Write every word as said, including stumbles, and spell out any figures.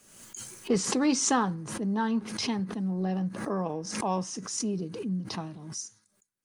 His three sons, the ninth, tenth, and eleventh Earls, all succeeded in the titles.